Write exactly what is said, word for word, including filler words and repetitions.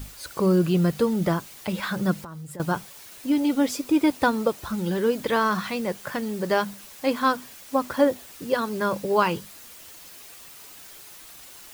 ꯁ꯭ꯀꯨꯜꯒꯤ ꯃꯇꯨꯡꯗ ꯑꯩꯍꯥꯛꯅ ꯄꯥꯝꯖꯕ ꯌꯨꯅꯤꯚꯔꯁꯤꯇꯤꯗ ꯇꯝꯕ ꯐꯪꯂꯔꯣꯏꯗ꯭ꯔꯥ ꯍꯥꯏꯅ ꯈꯟꯕꯗ ꯑꯩꯍꯥꯛ ꯋꯥꯈꯜ ꯌꯥꯝꯅ ꯋꯥꯏ꯫